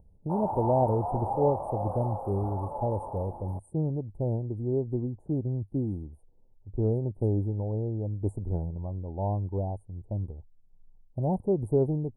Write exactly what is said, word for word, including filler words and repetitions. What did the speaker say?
He went up the ladder to the forks of the gum tree with his telescope, and soon obtained a view of the retreating thieves, appearing occasionally and disappearing among the long grass and timber. And after observing the